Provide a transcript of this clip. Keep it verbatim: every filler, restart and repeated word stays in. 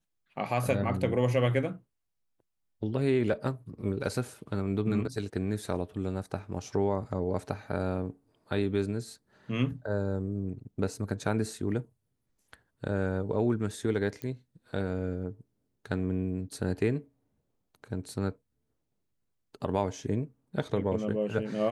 حصلت معاك آه، تجربة شبه كده؟ والله لا للاسف انا من ضمن الناس امم. اللي كان نفسي على طول ان انا افتح مشروع او افتح آه، اي بيزنس. امم. آم، بس ما كانش عندي السيوله. آه، واول ما السيوله جات لي آه، كان من سنتين. كانت سنه أربعة وعشرين، آخر أربعة وعشرين. ألفين وأربعة وعشرين،